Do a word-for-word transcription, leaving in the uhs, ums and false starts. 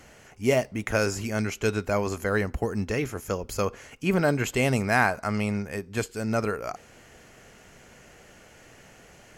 yet because he understood that that was a very important day for Philip. So even understanding that, I mean, it just another...